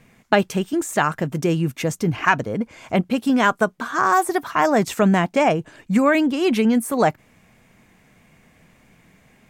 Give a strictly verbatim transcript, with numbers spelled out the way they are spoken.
By taking stock of the day you've just inhabited and picking out the positive highlights from that day, you're engaging in select